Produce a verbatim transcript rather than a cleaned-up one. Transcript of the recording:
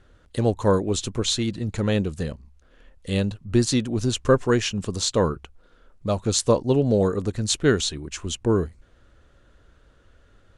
Hamilcar was to proceed in command of them, and, busied with his preparation for the start, Malchus thought little more of the conspiracy which was brewing.